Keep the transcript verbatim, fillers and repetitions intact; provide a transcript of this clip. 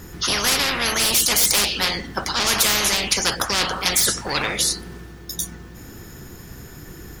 He later released a statement apologizing to the club and supporters.